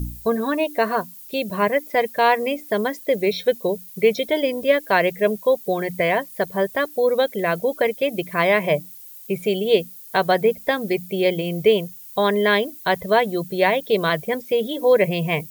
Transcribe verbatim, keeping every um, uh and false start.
उन्होंने कहा कि भारत सरकार ने समस्त विश्व को डिजिटल इंडिया कार्यक्रम को पूर्णतया सफलतापूर्वक लागू करके दिखाया है, इसीलिए अब अधिकतम वित्तीय लेन देन ऑनलाइन अथवा यूपीआई के माध्यम से ही हो रहे हैं।